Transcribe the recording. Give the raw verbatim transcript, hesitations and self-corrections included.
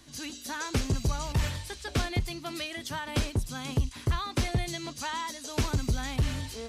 three times in a row. Such a funny thing for me to try to explain. How I'm feeling and my pride is the one to blame.